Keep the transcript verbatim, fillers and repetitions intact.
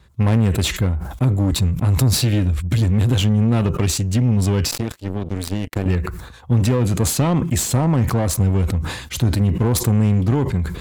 Монеточка, Агутин, Антон Севидов. Блин, мне даже не надо просить Диму называть всех его друзей и коллег. Он делает это сам, и самое классное в этом, что это не просто неймдропинг,